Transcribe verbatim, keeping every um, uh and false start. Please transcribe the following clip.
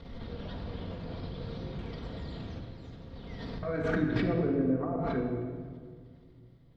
La descripción de mi negocio